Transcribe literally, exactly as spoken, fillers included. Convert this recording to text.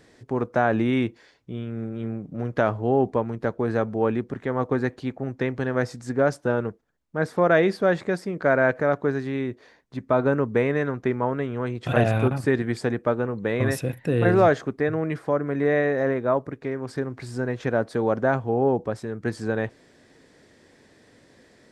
por estar ali em, em muita roupa, muita coisa boa ali, porque é uma coisa que com o tempo, né, vai se desgastando. Mas fora isso, eu acho que assim, cara, aquela coisa de, de pagando bem, né? Não tem mal nenhum, a gente faz todo o É, serviço ali pagando bem, com né? Mas certeza. lógico, tendo um uniforme ali é, é legal porque aí você não precisa, né, tirar do seu guarda-roupa, você não precisa, né?